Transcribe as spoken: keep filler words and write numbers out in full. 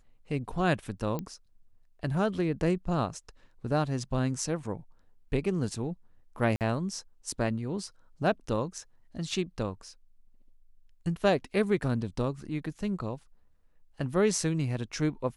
He inquired for dogs, and hardly a day passed without his buying several, big and little, greyhounds, spaniels, lapdogs, and sheepdogs. In fact, every kind of dog that you could think of, and very soon he had a troop of